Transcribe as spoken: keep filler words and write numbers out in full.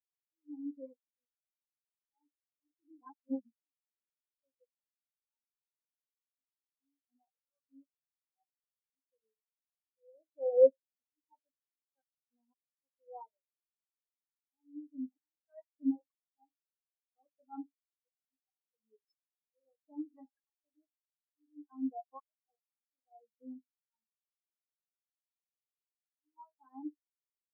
One more time.